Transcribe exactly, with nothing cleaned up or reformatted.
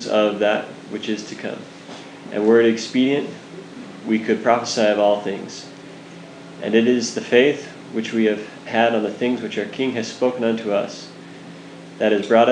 of that which is to come. And were it expedient, we could prophesy of all things. And it is the faith which we have had on the things which our King has spoken unto us that has brought